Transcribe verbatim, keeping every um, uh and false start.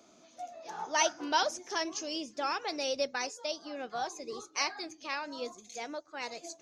Like most countries dominated by state universities, Athens County is a Democratic state.